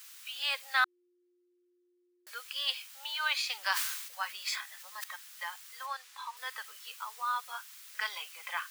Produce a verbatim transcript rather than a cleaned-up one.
Vietnam ꯑꯗꯨꯒꯤ ꯃꯤꯑꯣꯏꯁꯤꯡꯒ ꯋꯥꯔꯤ ꯁꯥꯅꯕ ꯃꯇꯝꯗ ꯂꯣꯟ ꯐꯥꯎꯅꯗꯕꯒꯤ ꯑꯋꯥꯕꯒ ꯂꯩꯒꯗ꯭ꯔꯥ?